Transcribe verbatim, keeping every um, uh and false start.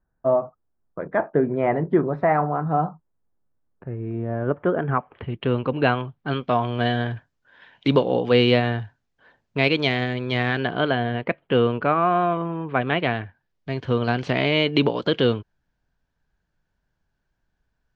Ờ, khoảng cách từ nhà đến trường có xa không anh hả? Thì à, lúc trước anh học thì trường cũng gần, anh toàn à, đi bộ về à, ngay cái nhà nhà anh ở là cách trường có vài mét à, nên thường là anh sẽ đi bộ tới trường.